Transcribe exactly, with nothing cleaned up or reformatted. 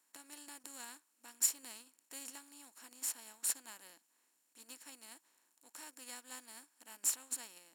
तामिलनाडुआ बांसिनै दैज्लांनि अखानि सायाव सोनारो, बेनिखायनो अखा गैयाब्लानो रानस्राव जायो।